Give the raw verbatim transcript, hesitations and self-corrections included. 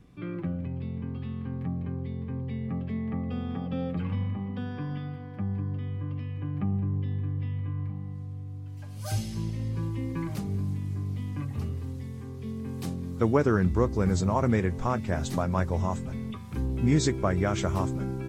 The Weather in Brooklyn is an automated podcast by Michael Hoffman. Music by Yasha Hoffman.